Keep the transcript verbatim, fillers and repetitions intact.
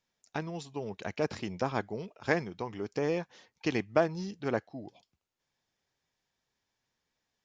Annonce donc à Catherine d'Aragon, reine d'Angleterre, qu'elle est bannie de la cour.